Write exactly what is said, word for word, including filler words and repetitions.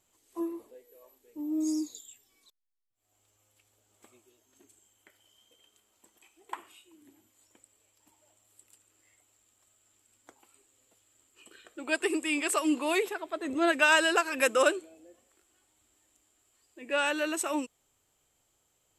Lugating-tingin ka sa unggoy. Sa kapatid mo, nag-aalala ka ga doon? Nag-aalala sa unggoy.